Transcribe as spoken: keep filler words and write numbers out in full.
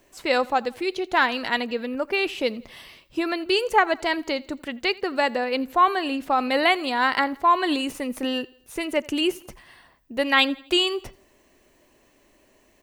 sphere for the future time and a given location. Human beings have attempted to predict the weather informally for millennia and formally since, since at least the nineteenth